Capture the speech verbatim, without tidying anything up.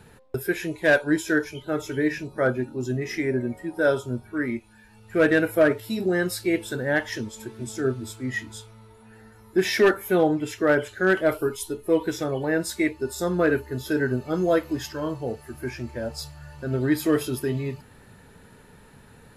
The Fishing Cat Research and Conservation Project was initiated in two thousand three to identify key landscapes and actions to conserve the species. This short film describes current efforts that focus on a landscape that some might have considered an unlikely stronghold for fishing cats and the resources they need